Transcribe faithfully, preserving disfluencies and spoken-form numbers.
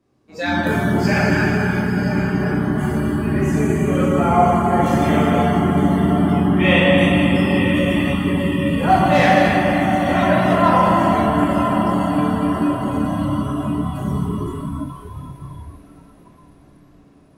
Chapter seven. This is the power of men. Up there.